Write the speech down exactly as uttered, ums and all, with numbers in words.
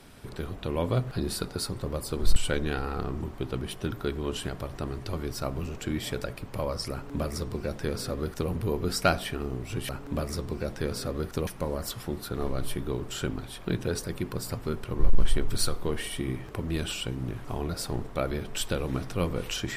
hotelowe, a niestety są to bardzo wystrzeżenia. Mógłby to być tylko i wyłącznie apartamentowiec, albo rzeczywiście taki pałac dla bardzo bogatej osoby, którą byłoby stać się życia bardzo bogatej osoby, którą w pałacu funkcjonować i go utrzymać. No i to jest taki podstawowy problem właśnie wysokości pomieszczeń. A one są prawie czterometrowe, trzy